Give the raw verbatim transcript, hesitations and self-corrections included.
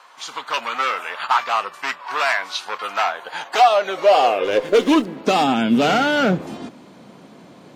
For coming early, I got a big plans for tonight. Carnivale, good times, eh?